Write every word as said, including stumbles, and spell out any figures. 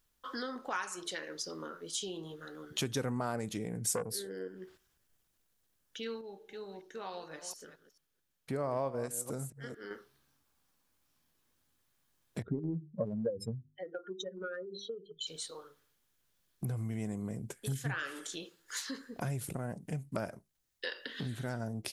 Non quasi, cioè, insomma, vicini, ma non... Cioè germanici, nel senso. Mm, più, più, più a ovest. Più a ovest. Mm-mm. E quindi olandese? E dopo i germanici che ci sono? Non mi viene in mente. I franchi. Ah, i franchi. Eh, beh, i franchi.